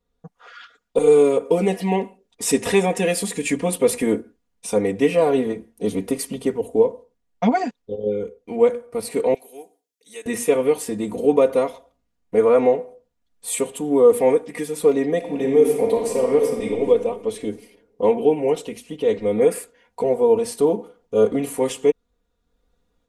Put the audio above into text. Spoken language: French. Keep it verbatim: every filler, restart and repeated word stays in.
Euh, honnêtement, c'est très intéressant ce que tu poses parce que ça m'est déjà arrivé et je vais t'expliquer pourquoi. Ah ouais? Euh, ouais, parce que en gros, il y a des serveurs, c'est des gros bâtards, mais vraiment, surtout, euh, enfin en fait, que ce soit les mecs ou les meufs en tant que serveur, c'est des gros bâtards parce que, en gros, moi, je t'explique avec ma meuf, quand on va au resto, euh, une fois je paye.